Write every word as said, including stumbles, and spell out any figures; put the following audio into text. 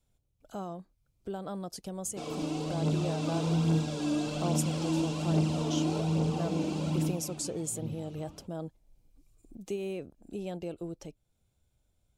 Ja, bland annat så kan man se korta delar i avsnittet från Firepitch. Men det finns också i sin helhet, men det är en del otäckt